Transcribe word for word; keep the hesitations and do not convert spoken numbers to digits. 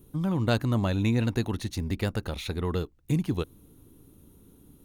ഞങ്ങൾ ഉണ്ടാക്കുന്ന മലിനീകരണത്തെക്കുറിച്ച് ചിന്തിക്കാത്ത കർഷകരോട് എനിക്ക് വെ